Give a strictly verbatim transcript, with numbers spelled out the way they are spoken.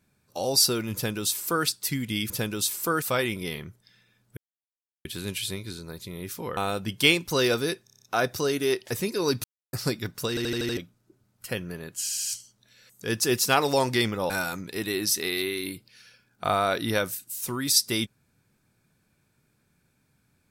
also Nintendo's first two D, Nintendo's first fighting game, which is interesting because it's nineteen eighty-four. Uh, the gameplay of it, I played it, I think I only like I played like ten minutes. It's it's not a long game at all. Um, it is a, uh, you have three stages.